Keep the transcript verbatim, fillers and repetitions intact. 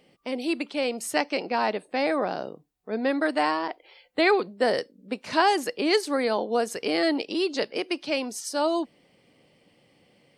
and he became second guy to Pharaoh. Remember that? There, the because Israel was in Egypt, it became so